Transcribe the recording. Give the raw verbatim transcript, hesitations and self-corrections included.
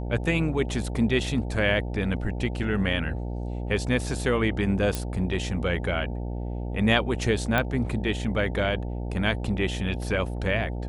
A thing which is conditioned to act in a particular manner has necessarily been thus conditioned by God, and that which has not been conditioned by God cannot condition itself to act.